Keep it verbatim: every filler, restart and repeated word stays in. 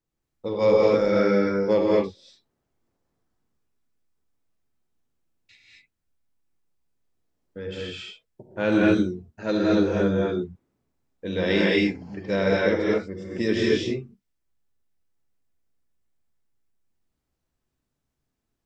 غ- آه، غلط. ماشي. هل هل هل هل اللعيب بتاعك بيلعب في في بي اس جي؟